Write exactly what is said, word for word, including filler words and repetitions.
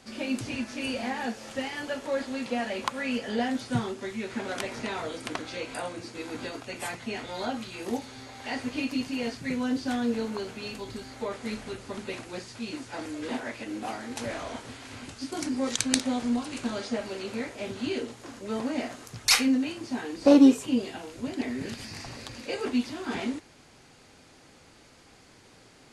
K T T S, and of course we've got a free lunch song for you coming up next hour. Listen to Jake Owensby with Don't Think I Can't Love You. That's the K T T S free lunch song. You'll be able to score free food from Big Whiskey's American Bar and Grill. Just listen for it between twelve and one. We call it seven when you hear it, and you will win. In the meantime, speaking of winners, it would be time